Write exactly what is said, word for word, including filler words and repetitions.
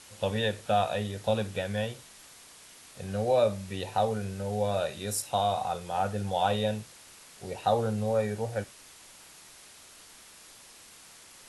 الطبيعي بتاع اي طالب جامعي، ان هو بيحاول ان هو يصحى على الميعاد المعين، ويحاول ان هو يروح